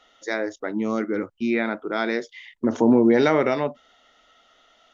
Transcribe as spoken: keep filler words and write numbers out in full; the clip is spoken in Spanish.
sea de español, biología, naturales. Me fue muy bien, la verdad, no